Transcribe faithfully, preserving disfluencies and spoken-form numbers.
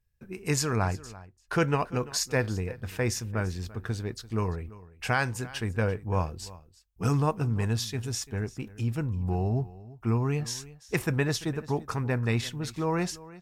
The Israelites could not look steadily at the face of Moses because of its glory, transitory though it was. Will not the ministry of the Spirit be even more glorious? If the ministry that brought condemnation was glorious,